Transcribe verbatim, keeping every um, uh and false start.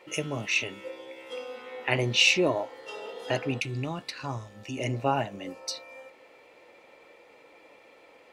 immersion and ensure that we do not harm the environment.